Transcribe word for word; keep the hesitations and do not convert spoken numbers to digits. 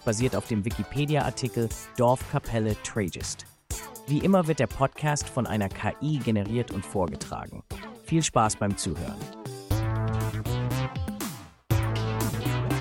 basiert auf dem Wikipedia-Artikel Dorfkapelle Tragist. Wie immer wird der Podcast von einer K I generiert und vorgetragen. Viel Spaß beim Zuhören.